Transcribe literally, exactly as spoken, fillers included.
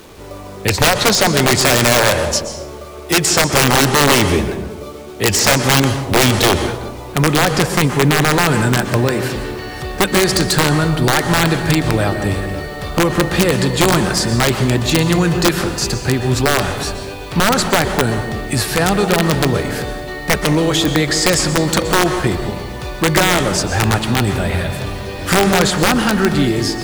It's not just something we say in our heads. It's something we believe in. It's something we do. And would like to think we're not alone in that belief. That there's determined, like-minded people out there who are prepared to join us in making a genuine difference to people's lives. Maurice Blackburn is founded on the belief that the law should be accessible to all people, regardless of how much money they have. For almost one hundred years,